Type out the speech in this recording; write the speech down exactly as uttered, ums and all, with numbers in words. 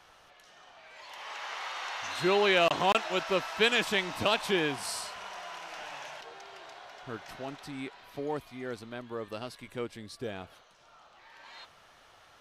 Julia Hunt with the finishing touches. Her twenty-fourth year as a member of the Husky coaching staff.